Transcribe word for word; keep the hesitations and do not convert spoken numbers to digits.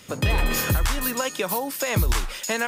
For that, I really like your whole family, and I